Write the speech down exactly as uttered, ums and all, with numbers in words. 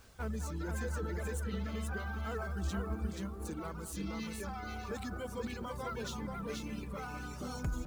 I'm see you say so make I speak this bro. I rap with you, rap with you till I'm a see you. Make it play for me, my foundation.